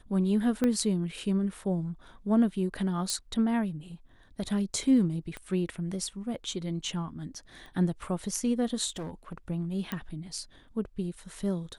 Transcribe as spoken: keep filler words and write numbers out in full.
when you have resumed human form, one of you can ask to marry me, that I too may be freed from this wretched enchantment, and the prophecy that a stork would bring me happiness would be fulfilled.